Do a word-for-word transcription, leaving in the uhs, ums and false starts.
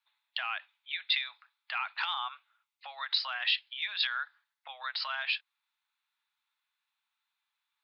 dot youtube dot com forward slash user forward slash